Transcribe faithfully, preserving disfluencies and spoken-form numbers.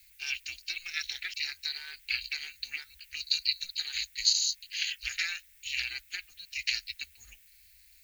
Uh, dokter mengatakan di antara gantangan tulang lutut itu telah habis. Maka diharapkan untuk diganti tempurung.